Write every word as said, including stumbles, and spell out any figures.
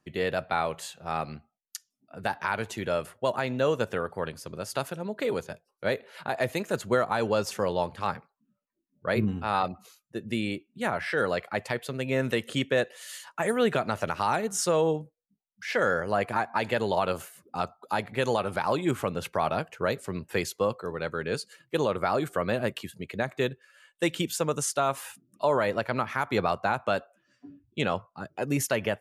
you did about um, that attitude of, well, I know that they're recording some of that stuff and I'm okay with it, right? I, I think that's where I was for a long time, right? Mm. Um, the, the, yeah, sure, like I type something in, they keep it. I really got nothing to hide, so sure, like I, I get a lot of, uh, I get a lot of value from this product, right? From Facebook or whatever it is, get a lot of value from it. It keeps me connected. They keep some of the stuff. All right, like I'm not happy about that, but you know, I, at least I get